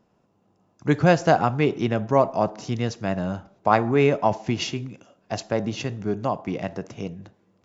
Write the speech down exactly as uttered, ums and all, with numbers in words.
requests that are made in a broad or tenuous manner by way of fishing expedition will not be entertained